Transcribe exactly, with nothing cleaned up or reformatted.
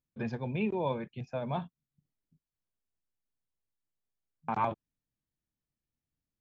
competencia conmigo, a ver quién sabe más. Ah,